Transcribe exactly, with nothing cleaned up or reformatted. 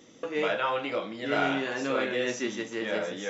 okay. But now only got me lah. Yeah, yeah, I know, so I know, yes, yes, yes, yes, yes.